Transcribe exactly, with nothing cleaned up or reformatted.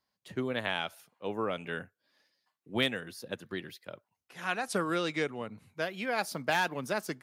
two and a half over under winners at the Breeders' Cup. God, that's a really good one. That you asked some bad ones. That's a